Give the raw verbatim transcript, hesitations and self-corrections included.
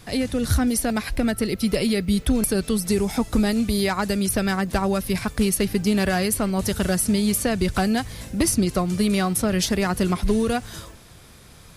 أية الخامسة محكمة الابتدائية بتونس تصدر حكما بعدم سماع الدعوى في حق سيف الدين الرايس الناطق الرسمي سابقا باسم تنظيم أنصار الشريعة المحظور